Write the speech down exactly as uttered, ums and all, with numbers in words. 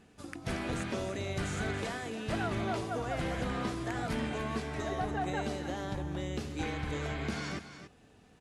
Es por eso que ahí no puedo tampoco quedarme quieto.